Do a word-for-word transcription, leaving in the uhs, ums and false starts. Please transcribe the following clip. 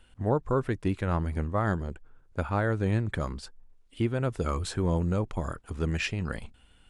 The more perfect the economic environment, the higher the incomes, even of those who own no part of the machinery.